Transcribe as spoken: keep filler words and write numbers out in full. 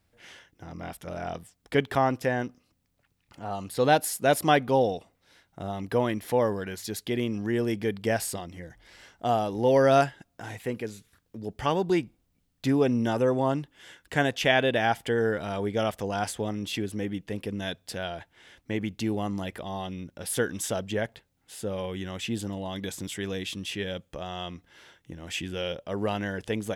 Um, I have to have good content. Um, so that's that's my goal um, going forward, is just getting really good guests on here. Uh, Laura, I think, is will probably do another one. Kind of chatted after uh, we got off the last one, and she was maybe thinking that uh, maybe do one like on a certain subject. So, you know, she's in a long distance relationship. Um, you know, she's a, a runner, things like